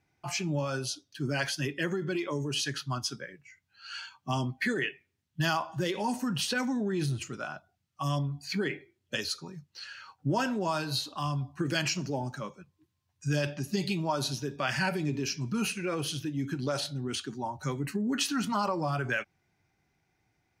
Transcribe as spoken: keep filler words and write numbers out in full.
option was to vaccinate everybody over six months of age, um, period. Now, they offered several reasons for that. Um, three, basically. One was um, prevention of long COVID. That the thinking was is that by having additional booster doses that you could lessen the risk of long COVID, for which there's not a lot of evidence.